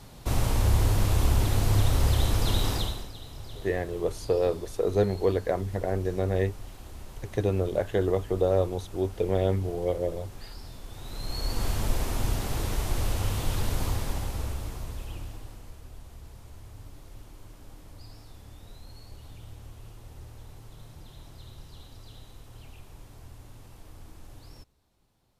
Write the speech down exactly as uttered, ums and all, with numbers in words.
يعني بس بس زي ما بقول لك، اهم حاجه عندي ان انا ايه، اتاكد ان الاكل اللي باكله ده مظبوط تمام و...